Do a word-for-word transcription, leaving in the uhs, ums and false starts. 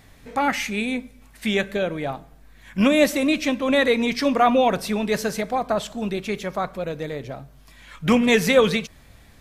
pașii fiecăruia. Nu este nici întuneric, nici umbra morții unde să se poată ascunde cei ce fac fără de legea. Dumnezeu zice,